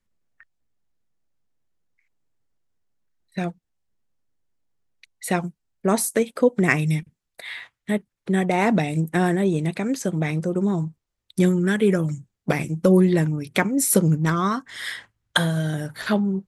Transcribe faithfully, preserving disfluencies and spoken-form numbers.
Xong. Xong, plot twist khúc này nè, nó nó đá bạn ơ, nó gì, nó cắm sừng bạn tôi, đúng hông? Nhưng nó đi đồn bạn tôi là người cắm sừng nó, ờ, không